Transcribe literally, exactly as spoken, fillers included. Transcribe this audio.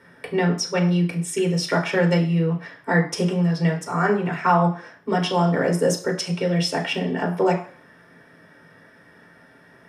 notes when you can see the structure that you are taking those notes on. You know, how much longer is this particular section of the lecture?